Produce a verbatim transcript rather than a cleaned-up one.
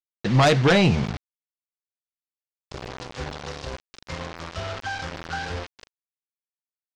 My brain.